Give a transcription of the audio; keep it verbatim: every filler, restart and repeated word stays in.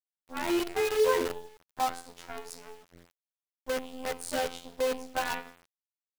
Why are you crying, Bunny? asked the Trouser, when he had searched the boy's bag.